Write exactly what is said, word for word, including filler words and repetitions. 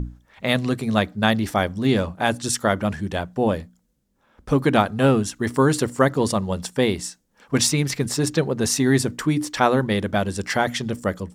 and looking like ninety-five Leo as described on Who Dat Boy. Polka dot nose refers to freckles on one's face, which seems consistent with a series of tweets Tyler made about his attraction to freckled